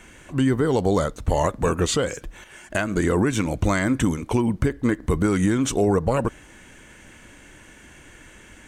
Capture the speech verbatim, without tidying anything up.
be available at the park, Berger said, and the original plan to include picnic pavilions or a barbecue